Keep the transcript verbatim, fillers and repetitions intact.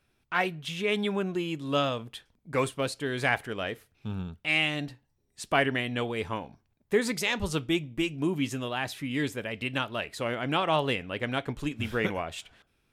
I genuinely loved Ghostbusters Afterlife mm-hmm. and Spider-Man No Way Home. There's examples of big, big movies in the last few years that I did not like. So I, I'm not all in. Like, I'm not completely brainwashed.